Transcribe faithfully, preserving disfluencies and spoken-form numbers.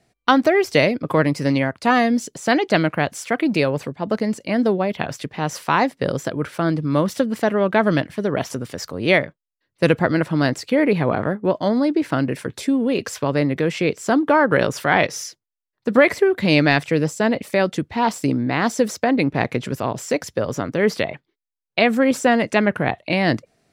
On Thursday, according to the New York Times, Senate Democrats struck a deal with Republicans and the White House to pass five bills that would fund most of the federal government for the rest of the fiscal year. The Department of Homeland Security, however, will only be funded for two weeks while they negotiate some guardrails for ICE. The breakthrough came after the Senate failed to pass the massive spending package with all six bills on Thursday. Every Senate Democrat and